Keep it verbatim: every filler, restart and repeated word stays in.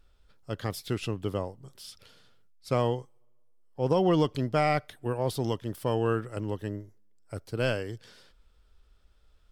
uh, constitutional developments. So although we're looking back, we're also looking forward and looking at today.